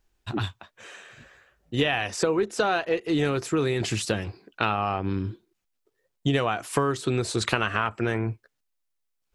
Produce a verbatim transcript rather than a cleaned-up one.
Yeah. So it's, uh, it, you know, it's really interesting. Um, you know, at first when this was kind of happening,